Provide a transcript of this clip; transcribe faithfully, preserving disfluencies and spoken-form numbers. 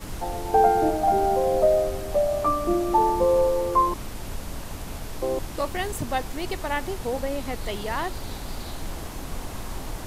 तो फ्रेंड्स बर्थवे के पराठे हो गए हैं तैयार।